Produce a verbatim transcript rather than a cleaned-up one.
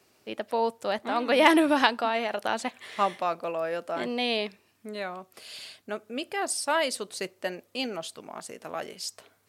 siitä puuttuu, että mm. onko jäänyt vähän kaihertaa se. Hampaankoloa jotain. Niin. Joo. No mikä sai sut sitten innostumaan siitä lajista?